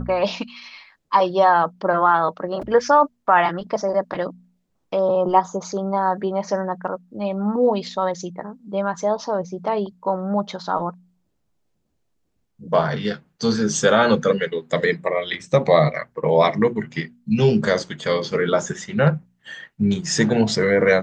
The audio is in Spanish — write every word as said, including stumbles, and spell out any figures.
que haya probado, porque incluso para mí que soy de Perú, eh, la cecina viene a ser una carne muy suavecita, demasiado suavecita y con mucho sabor. Vaya, entonces será anotármelo también para la lista para probarlo porque nunca he escuchado sobre la cecina ni sé cómo se ve realmente.